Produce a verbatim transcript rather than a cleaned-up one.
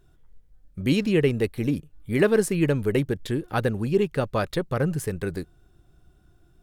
பீதியடைந்த கிளி இளவரசியிடம் விடை பெற்று அதன் உயிரைக் காப்பாற்ற பறந்து சென்றது.